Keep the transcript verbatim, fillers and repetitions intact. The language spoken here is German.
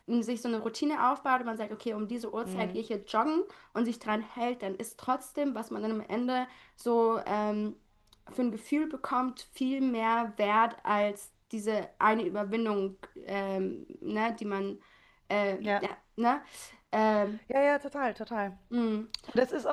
sich so eine Routine aufbaut und man sagt, okay, um diese Uhrzeit mhm. gehe ich jetzt joggen und sich dran hält, dann ist trotzdem, was man dann am Ende so ähm, für ein Gefühl bekommt, viel mehr wert als diese eine Überwindung, ähm, ne, die man, äh, ja. ja, ne? Ähm, ja, ja, total, total. Mhm. Das ist auch